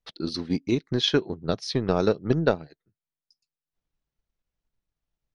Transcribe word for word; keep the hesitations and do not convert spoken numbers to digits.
sowie ethnische und nationale Minderheiten.